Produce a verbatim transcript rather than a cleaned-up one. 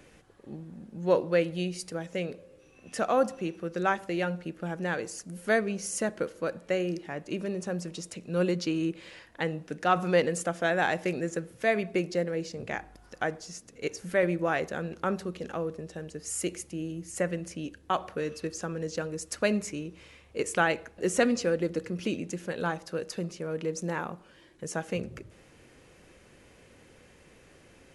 what we're used to. I think to old people, the life the young people have now is very separate from what they had, even in terms of just technology and the government and stuff like that. I think there's a very big generation gap. I just, it's very wide. I'm I'm talking old in terms of sixty, seventy upwards, with someone as young as twenty. It's like a seventy-year-old lived a completely different life to what a twenty-year-old lives now. And so I think